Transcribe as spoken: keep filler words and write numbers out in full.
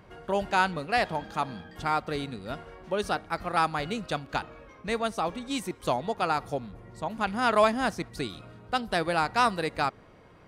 โครงการเหมืองแร่ทองคำชาตรีเหนือบริษัทอัคราไมนิ่งจำกัดในวันเสาร์ที่ยี่สิบสองมกราคมสองพันห้าร้อยห้าสิบสี่ตั้งแต่เวลา เก้านาฬิกา